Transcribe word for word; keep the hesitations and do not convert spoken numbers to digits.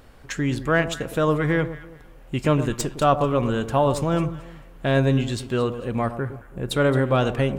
tree's branch that fell over here. You come to the tip top of it on the tallest limb, and then you just build a marker. It's right over here by the paint